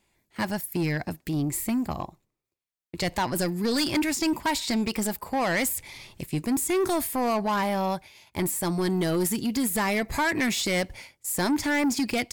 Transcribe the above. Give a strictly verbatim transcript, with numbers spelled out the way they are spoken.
have a fear of being single? Which I thought was a really interesting question because, of course, if you've been single for a while and someone knows that you desire partnership, sometimes you get